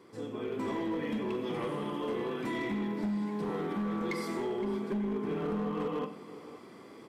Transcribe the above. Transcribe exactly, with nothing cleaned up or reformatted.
Больной он ранит, только не смотрю, да.